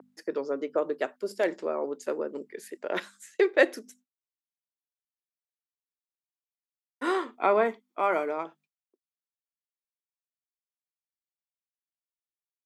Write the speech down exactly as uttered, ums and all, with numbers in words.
que dans un décor de carte postale, toi, en Haute-Savoie, donc c'est pas, c'est pas tout. Ah ouais? Oh là là.